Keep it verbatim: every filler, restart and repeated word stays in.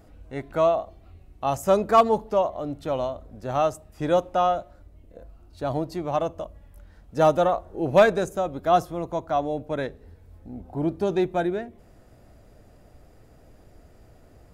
एक आशंका मुक्त अंचल जहाँ स्थिरता चाहूँगी भारत, जहाद्वारा उभय देश विकासमूलक काम उपरे गुरुत्व दे पारिबे।